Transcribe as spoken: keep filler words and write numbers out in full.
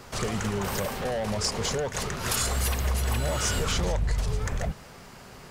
Ska idiota. Åh, maszkosok. Maszkosok.